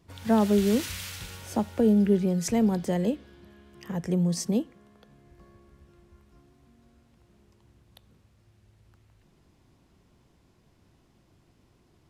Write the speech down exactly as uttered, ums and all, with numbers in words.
र अब यो सबै इन्ग्रेडियन्ट्सलाई मजाले हातले मुछ्ने।